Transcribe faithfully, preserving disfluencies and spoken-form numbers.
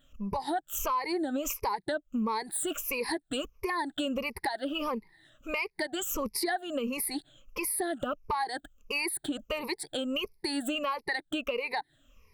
ਬਹੁਤ ਸਾਰੇ ਨਵੇਂ ਸਟਾਰਟਅਪ ਮਾਨਸਿਕ ਸਿਹਤ 'ਤੇ ਧਿਆਨ ਕੇਂਦਰਿਤ ਕਰ ਰਹੇ ਹਨ। ਮੈਂ ਕਦੇ ਸੋਚਿਆ ਵੀ ਨਹੀਂ ਸੀ ਕਿ ਸਾਡਾ ਭਾਰਤ ਇਸ ਖੇਤਰ ਵਿੱਚ ਇੰਨੀ ਤੇਜ਼ੀ ਨਾਲ ਤਰੱਕੀ ਕਰੇਗਾ।